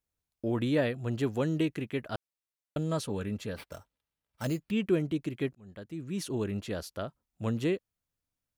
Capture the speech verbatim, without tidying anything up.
ODI. म्हणजे one day cricket आसता ती पन्नास ओव्हरींची आसता. आनी टी ट्वेंटी क्रिकेट म्हणटा ती वीस ओव्हरींची आसता, म्हणजे